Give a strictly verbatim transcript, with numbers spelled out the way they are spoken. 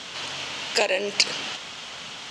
current